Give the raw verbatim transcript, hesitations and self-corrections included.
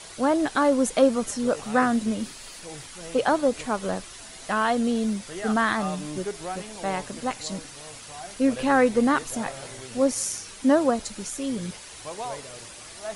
When I was able to look round me, the other traveller, I mean the man with the fair complexion, who carried the knapsack, was nowhere to be seen.